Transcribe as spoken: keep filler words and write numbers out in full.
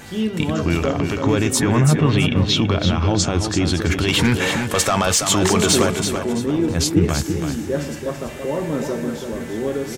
Die frühere Ampelkoalition hatte sie im Zuge einer Haushaltskrise gestrichen, was damals zu bundesweit besten beiden.